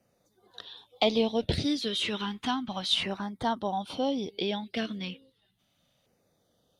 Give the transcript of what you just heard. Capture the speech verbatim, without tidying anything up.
Elle est reprise sur un timbre sur un timbre en feuille et en carnet.